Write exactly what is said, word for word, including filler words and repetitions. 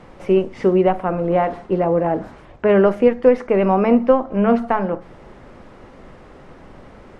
sí, su vida familiar y laboral. Pero lo cierto es que de momento no están los